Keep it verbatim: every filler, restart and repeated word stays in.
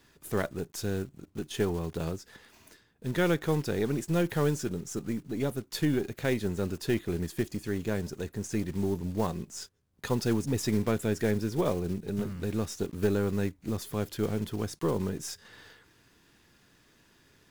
threat that uh, that Chilwell does. And N'Golo Kanté, I mean, it's no coincidence that the, the other two occasions under Tuchel in his fifty-three games that they've conceded more than once, Kanté was missing in both those games as well. And, and mm. they lost at Villa and they lost five two at home to West Brom. It's